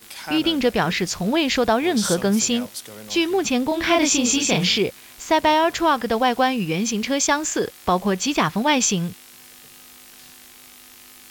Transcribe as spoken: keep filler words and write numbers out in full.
预定者表示从未收到任何更新。据目前公开的信息显示 ，Cybertruck 的外观与原型车相似，包括机甲风外形。